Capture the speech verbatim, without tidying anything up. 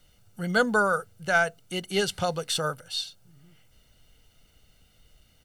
remember that it is public service.